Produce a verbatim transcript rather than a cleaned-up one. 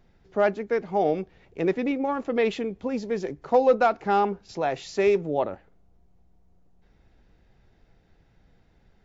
project at home. And if you need more information, please visit kohler dot com slash save water.